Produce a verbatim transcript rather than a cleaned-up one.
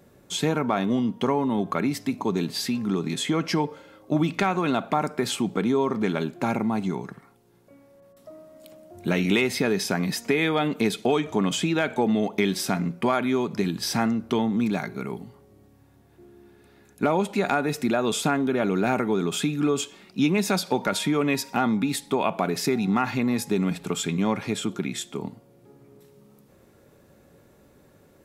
Observa en un trono eucarístico del siglo dieciocho, ubicado en la parte superior del altar mayor. La iglesia de San Esteban es hoy conocida como el Santuario del Santo Milagro. La hostia ha destilado sangre a lo largo de los siglos y en esas ocasiones han visto aparecer imágenes de nuestro Señor Jesucristo.